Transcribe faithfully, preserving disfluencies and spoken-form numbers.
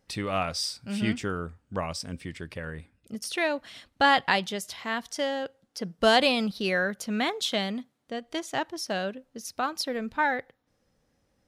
to us, mm-hmm. future Ross and future Carrie. It's true. But I just have to, to butt in here to mention that this episode is sponsored in part